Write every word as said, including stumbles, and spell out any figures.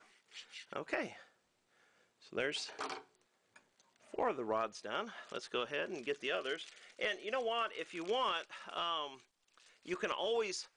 Okay, so there's four of the rods done. Let's go ahead and get the others. And you know what, if you want, um, you can always